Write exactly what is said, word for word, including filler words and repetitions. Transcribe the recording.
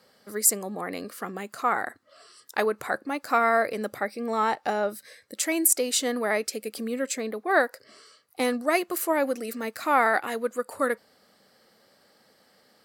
every single morning from my car. I would park my car in the parking lot of the train station where I take a commuter train to work, and right before I would leave my car, I would record a